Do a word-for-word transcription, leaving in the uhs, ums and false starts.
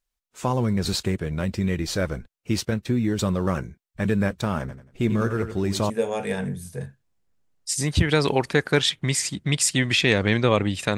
Following his escape in nineteen eighty-seven, he spent two years on the run, and in that time, he murdered a police officer. de var yani bizde. Sizinki biraz ortaya karışık mix, mix gibi bir şey ya. Benim de var bir iki tane